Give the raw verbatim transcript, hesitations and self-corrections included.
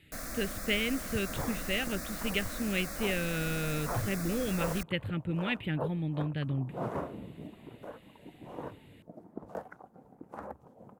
Spence, Truffert, tous ces garçons ont été euh, très bons, Omari peut-être un peu moins, et puis un grand Mandanda dans le but.